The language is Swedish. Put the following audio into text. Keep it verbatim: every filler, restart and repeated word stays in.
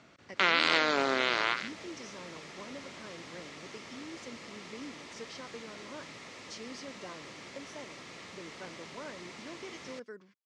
At least, you can design a one-of-a-kind ring with the ease and convenience of shopping online. Choose your diamond and set it. Then from the one, you'll get it delivered